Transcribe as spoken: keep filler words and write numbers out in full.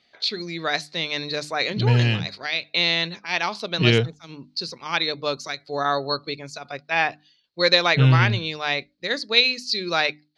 truly resting and just like enjoying Man. life, right? And I'd also been Yeah. listening some to some audiobooks like Four Hour Work Week and stuff like that, where they're like Mm. reminding you like there's ways to like